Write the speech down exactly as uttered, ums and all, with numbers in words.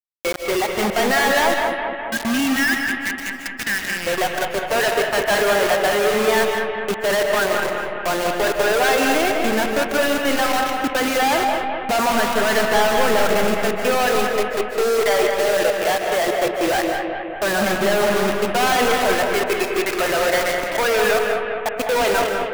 Este, las empanadas, de la profesora que está a cargo de la academia estará con, con el cuerpo de baile, y nosotros desde la municipalidad vamos a llevar a cabo la organización, infraestructura y todo lo que hace al festival. Con los empleados municipales, con la gente que quiere colaborar en el pueblo. Así que bueno,